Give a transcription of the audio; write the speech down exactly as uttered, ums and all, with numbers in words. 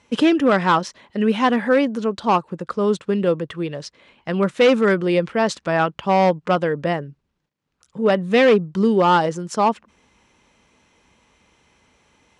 He came to our house, and we had a hurried little talk with a closed window between us, and were favorably impressed by our tall brother Ben, who had very blue eyes and soft